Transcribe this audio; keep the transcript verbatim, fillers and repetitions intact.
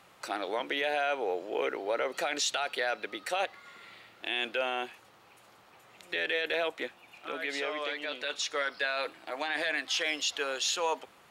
kind of lumber you have, or wood, or whatever kind of stock you have to be cut, and uh, they're there to help you. They'll right, give you so everything I got you that scribed out. I went ahead and changed the saw